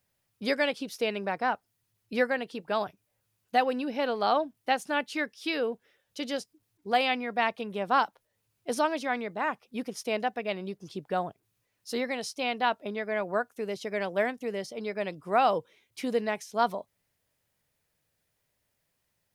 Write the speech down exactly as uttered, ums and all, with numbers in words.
you're going to keep standing back up. You're going to keep going. That when you hit a low, that's not your cue to just lay on your back and give up. As long as you're on your back, you can stand up again and you can keep going. So you're going to stand up and you're going to work through this. You're going to learn through this and you're going to grow to the next level.